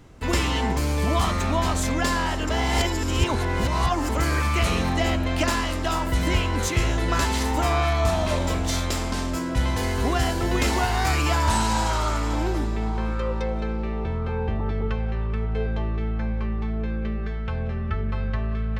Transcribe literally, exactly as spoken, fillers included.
What was right when you overgave that kind of thing too much thought when we were young?